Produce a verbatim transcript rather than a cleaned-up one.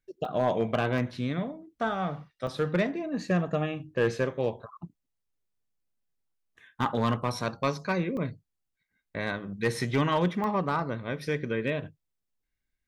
Tá, ó, o Bragantino tá, tá surpreendendo esse ano também. Terceiro colocado. Ah, o ano passado quase caiu, ué. É, decidiu na última rodada. Vai pra você que doideira.